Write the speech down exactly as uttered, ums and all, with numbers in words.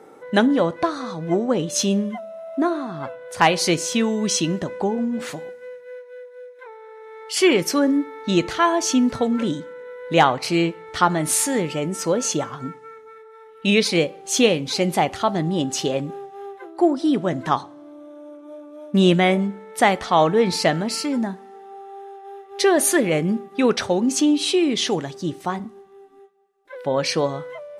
能有大无畏心，那才是修行的功夫。世尊以他心通力，了知他们四人所想，于是现身在他们面前，故意问道：你们在讨论什么事呢？这四人又重新叙述了一番。佛说：